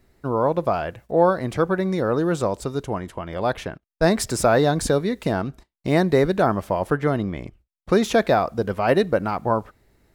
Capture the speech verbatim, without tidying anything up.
Rural Divide, or Interpreting the Early Results of the twenty twenty Election. Thanks to Cy Young Sylvia Kim and David Darmafal for joining me. Please check out the Divided But Not More